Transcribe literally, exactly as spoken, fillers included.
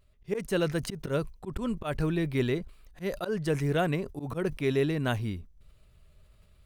हे चलतचित्र कुठून पाठवले गेले हे अल जझिराने उघड केलेले नाही.